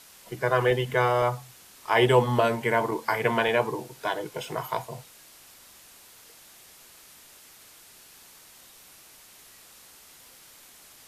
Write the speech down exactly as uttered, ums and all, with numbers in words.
Capitán América, Iron Man, que era bru Iron Man era brutal el personajazo.